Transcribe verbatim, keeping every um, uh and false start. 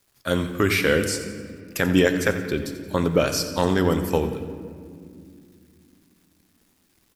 And pushchairs can be accepted on the bus only when folded.